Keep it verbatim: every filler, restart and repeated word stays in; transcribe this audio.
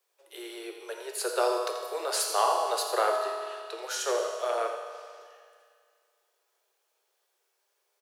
І мені це дало таку наснагу насправді, тому що е,